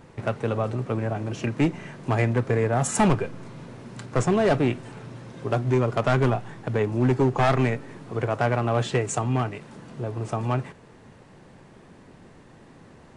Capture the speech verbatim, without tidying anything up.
එකත් ලබා දුණු ප්‍රවීණ රංගන ශිල්පී මහේන්ද්‍ර පෙරේරා සමග. ප්‍රසන්නයි අපි ගොඩක් දේවල් කතා කළා. හැබැයි මූලික වූ කාරණේ අපිට කතා කරන්න අවශ්‍යයි සම්මානය. ලැබුණු සම්මානය